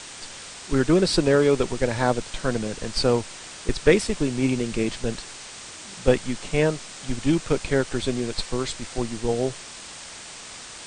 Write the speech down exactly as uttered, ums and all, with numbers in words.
We were doing a scenario that we're going to have at the tournament, and so it's basically meeting engagement, but you can you do put characters in units first before you roll.